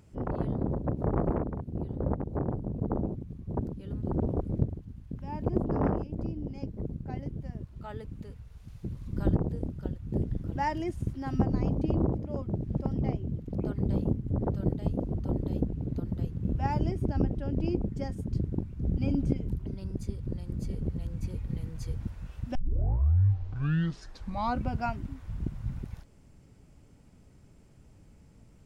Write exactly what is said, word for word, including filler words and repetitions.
கழுத்து கழுத்து கழுத்து. Where is number nineteen? Throat. தொண்டை தொண்டை தொண்டை தொண்டை தொண்டை. Where is number twenty? Chest. நெஞ்சு நெஞ்சு நெஞ்சு நெஞ்சு நெஞ்சு. மார்பகம்